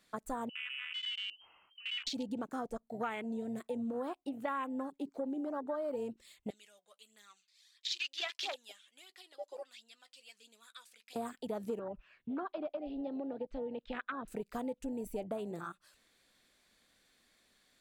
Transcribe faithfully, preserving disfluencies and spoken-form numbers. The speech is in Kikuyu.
atano ciringi makahota kugayanio na imwe ithano ikumi mirongo iri na mirongo ina. Ciringi ya Kenya nĩ ĩkaine gũkorwo na hinya makĩria thĩinĩ wa Afrika ya irathĩro, no ĩrĩa ĩrĩ hinya mũno gĩtarũ-inĩ kĩa Afrika nĩ Tunisia dinar.